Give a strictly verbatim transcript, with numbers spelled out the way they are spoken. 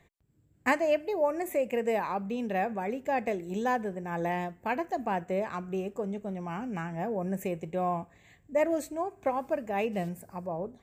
அதை எப்படி ஒன்று சேர்க்குறது அப்படின்ற வழிகாட்டல் இல்லாததுனால படத்தை பார்த்து அப்படியே கொஞ்சம் கொஞ்சமாக நாங்கள் ஒன்று சேர்த்துட்டோம். There was no proper guidance about